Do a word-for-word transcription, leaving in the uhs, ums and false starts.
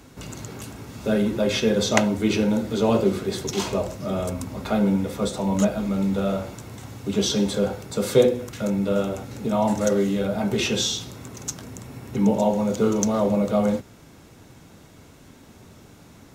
They, they share the same vision as I do for this football club. Um, I came in the first time I met them, and uh, we just seemed to, to fit. And uh, you know, I'm very uh, ambitious in what I want to do and where I want to go in.